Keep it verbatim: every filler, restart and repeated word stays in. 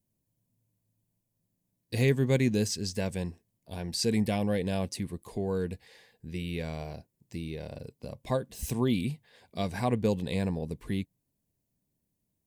Hey everybody, this is Devin. I'm sitting down right now to record the uh, the uh, the part three of how to build an animal, the pre